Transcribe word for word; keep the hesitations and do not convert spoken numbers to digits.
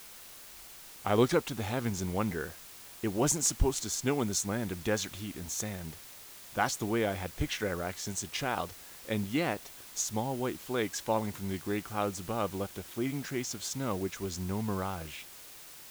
I looked up to the heavens in wonder. It wasn't supposed to snow in this land of desert heat and sand. That's the way I had pictured Iraq since a child, and yet small white flakes falling from the gray clouds above left a fleeting trace of snow which was no mirage.